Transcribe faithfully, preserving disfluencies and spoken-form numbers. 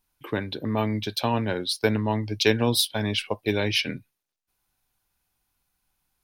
frequent among Gitanos than among the general Spanish population.